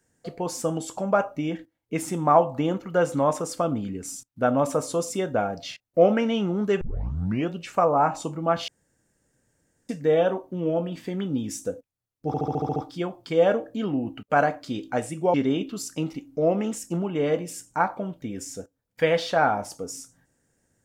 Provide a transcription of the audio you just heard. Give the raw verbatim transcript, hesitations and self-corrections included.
que possamos combater esse mal dentro das nossas famílias, da nossa sociedade. Homem nenhum deve ter medo de falar sobre o machismo. Eu considero um homem feminista, porque eu quero e luto para que as igualdades de direitos entre homens e mulheres aconteça. Fecha aspas.